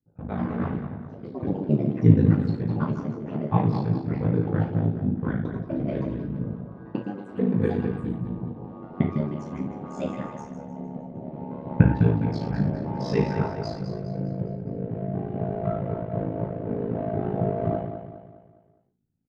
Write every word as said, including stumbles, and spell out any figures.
In the next fifteen seconds, I'll specify the threshold and parameters to measure. Think of it as until next time, safe house. Until next time, safe house.